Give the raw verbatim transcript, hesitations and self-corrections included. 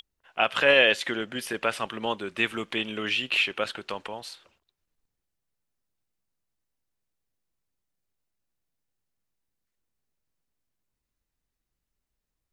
Après, est-ce que le but c'est pas simplement de développer une logique? Je sais pas ce que t'en penses.